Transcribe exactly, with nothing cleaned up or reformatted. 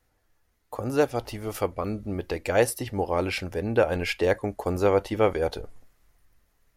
Konservative verbanden mit der geistig-moralischen Wende eine Stärkung konservativer Werte.